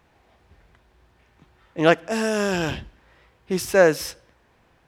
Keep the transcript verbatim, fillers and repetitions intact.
And you're like, ugh. He says,